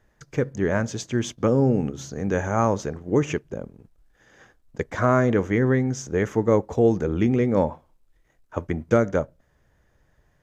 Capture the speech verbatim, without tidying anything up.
kept their ancestors' bones in the house and worshipped them. The kind of earrings they forgot called the Ling Ling O have been dug up